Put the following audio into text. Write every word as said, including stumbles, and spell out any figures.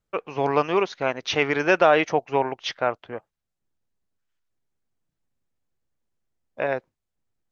zorlanıyoruz ki hani çeviride dahi çok zorluk çıkartıyor. Evet.